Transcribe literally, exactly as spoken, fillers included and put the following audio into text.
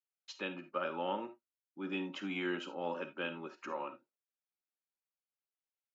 extended by long. Within two years all had been withdrawn.